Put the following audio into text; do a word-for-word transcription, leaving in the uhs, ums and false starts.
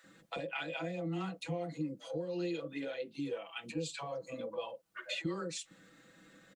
I, I, I am not talking poorly of the idea. I'm just talking about pure